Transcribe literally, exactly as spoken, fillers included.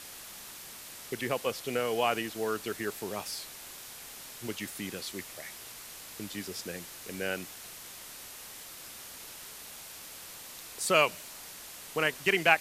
Would you help us to know why these words are here for us? Would you feed us, we pray. In Jesus' name, amen. So, when I getting back